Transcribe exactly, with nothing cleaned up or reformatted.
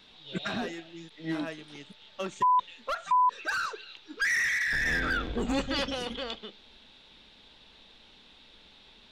Yeah, you miss. Yeah, you miss. Oh shit. Oh shit.